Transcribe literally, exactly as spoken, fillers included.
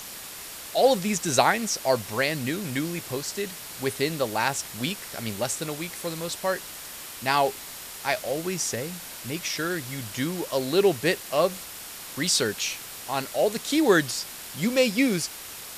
All of these designs are brand new, newly posted within the last week. I mean, less than a week for the most part. Now, I always say, make sure you do a little bit of research on all the keywords you may use